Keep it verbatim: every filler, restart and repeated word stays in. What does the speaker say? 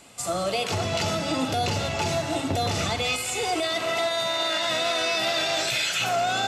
それとトントントントン晴れ姿